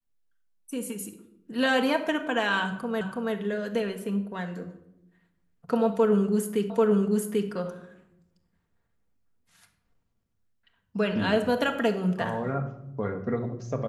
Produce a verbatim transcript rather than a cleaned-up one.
Sí, sí, sí. Lo haría, pero para comer, comerlo de vez en cuando, como por un gustico, por un gustico. Bueno, hazme Sí. otra pregunta. Ahora, bueno, pero ¿cómo te está